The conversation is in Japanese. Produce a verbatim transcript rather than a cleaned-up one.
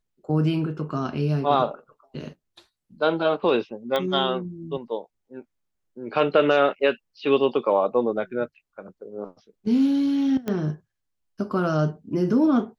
コーディングとか エーアイ とまあ、かって。だんだんそうですね。だうんだん、どん。んどん、うん簡単なや、仕事とかはどんどんなくなっていくかなと思います。ねえ。だからね、どうなっ